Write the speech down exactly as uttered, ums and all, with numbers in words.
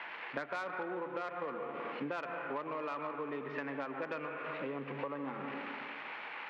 Dakar ko wuro dartol Ndar wonno lamorgo leydi Sénégal gadano e yonto koloñal